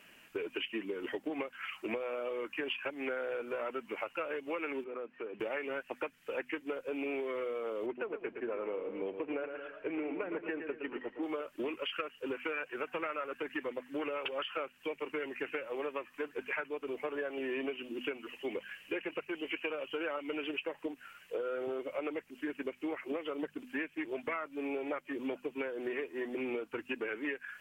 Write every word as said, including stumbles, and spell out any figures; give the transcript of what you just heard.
تشكيل الحكومة، وما كانش همنا لا عدد الحقائب ولا الوزارات بعينها، فقط أكدنا أنه وتم التأكيد على موقفنا أنه مهما كان تركيب الحكومة والأشخاص اللي فيها، إذا طلعنا على تركيبة مقبولة وأشخاص توفر فيهم الكفاءة ونظر الاتحاد الوطني الحر يعني ينجم يساند الحكومة. لكن تقريبا في قراءة سريعة ما نجمش نحكم أن مكتب سياسي مفتوح، نرجع للمكتب السياسي ومن بعد نعطي موقفنا النهائي من التركيبة هذه.